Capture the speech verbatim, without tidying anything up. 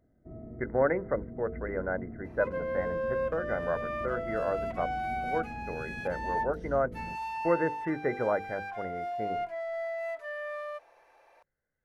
Good morning from Sports Radio ninety-three point seven The Fan in Pittsburgh. I'm Robert Thur. Here are the top sports stories that we're working on for this Tuesday, July tenth, twenty eighteen.